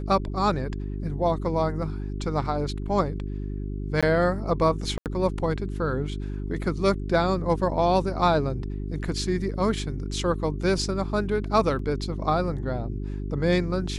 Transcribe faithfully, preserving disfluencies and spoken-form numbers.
up on it and walk along the, to the highest point. There, above the circle of pointed firs, we could look down over all the island and could see the ocean that circled this and a hundred other bits of island ground, the mainland